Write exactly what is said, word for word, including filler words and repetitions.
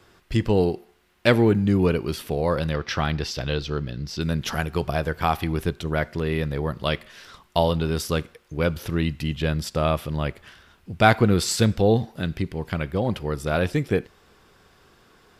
people, everyone knew what it was for, and they were trying to send it as a remittance and then trying to go buy their coffee with it directly. And they weren't like all into this like Web three degen stuff. And like back when it was simple and people were kind of going towards that, I think that